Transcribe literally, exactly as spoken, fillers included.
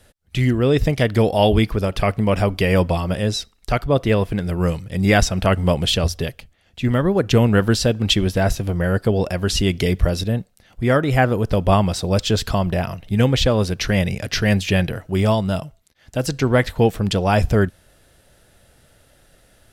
Do you really think I'd go all week without talking about how gay Obama is? Talk about the elephant in the room. And yes, I'm talking about Michelle's dick. Do you remember what Joan Rivers said when she was asked if America will ever see a gay president? We already have it with Obama, so let's just calm down. You know Michelle is a tranny, a transgender. We all know. That's a direct quote from July third.